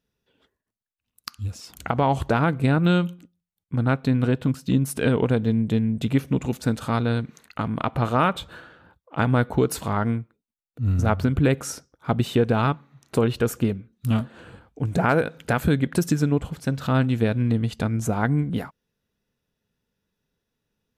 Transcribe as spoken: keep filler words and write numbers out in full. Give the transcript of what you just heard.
Yes. Aber auch da gerne, man hat den Rettungsdienst äh, oder den, den, die Giftnotrufzentrale am Apparat, einmal kurz fragen, mhm. Saab Simplex, habe ich hier da, soll ich das geben? Ja. Und da, dafür gibt es diese Notrufzentralen, die werden nämlich dann sagen, ja.